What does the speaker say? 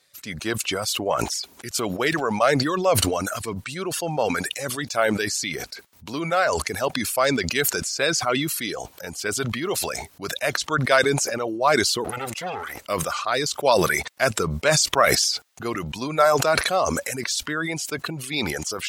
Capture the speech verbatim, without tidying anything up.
If you give just once, it's a way to remind your loved one of a beautiful moment every time they see it. Blue Nile can help you find the gift that says how you feel and says it beautifully, with expert guidance and a wide assortment of jewelry of the highest quality at the best price. Go to Blue Nile dot com and experience the convenience of